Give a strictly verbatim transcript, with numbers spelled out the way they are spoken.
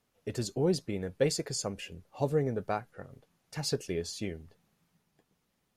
It has always been a basic assumption hovering in the background, tacitly assumed.